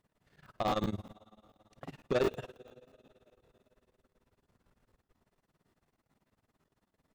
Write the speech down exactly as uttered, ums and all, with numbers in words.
Um, but